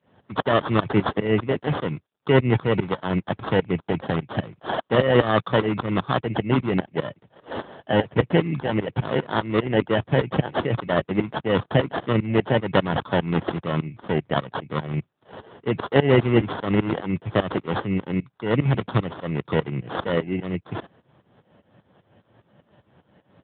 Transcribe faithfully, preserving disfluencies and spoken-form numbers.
The starting message is Rick Listen. Gordon recorded an episode with Big Saint Tate. They are our colleagues on the Harbinger Media Network. Eric Licken, Jeremy Tate, and Marina Greco chat yesterday about the week's worst takes from whichever dumbass columnist is on Food Galaxy Brain. It's always a really funny and cathartic listen, and Gordon had a ton of fun recording this, so we wanted to